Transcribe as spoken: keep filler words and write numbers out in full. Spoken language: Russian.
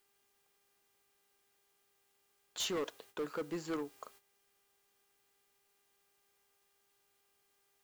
Черт, только без рук.